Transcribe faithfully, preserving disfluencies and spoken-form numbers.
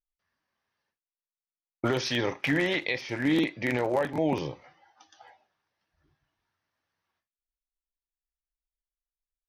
Le circuit est celui d'une White Mouse.